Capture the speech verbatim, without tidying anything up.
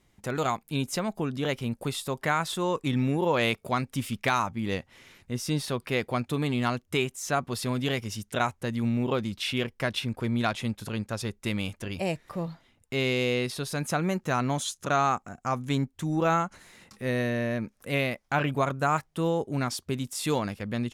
Allora, iniziamo col dire che in questo caso il muro è quantificabile, nel senso che quantomeno in altezza possiamo dire che si tratta di un muro di circa cinquemilacentotrentasette metri. Ecco. E sostanzialmente la nostra avventura eh, è, ha riguardato una spedizione che abbiamo deciso